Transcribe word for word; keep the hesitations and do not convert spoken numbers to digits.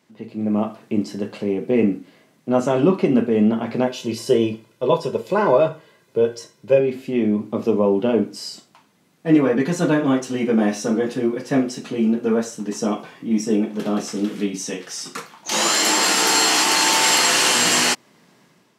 picking them up into the clear bin. And as I look in the bin, I can actually see a lot of the flour, but very few of the rolled oats. Anyway, because I don't like to leave a mess, I'm going to attempt to clean the rest of this up using the Dyson V six.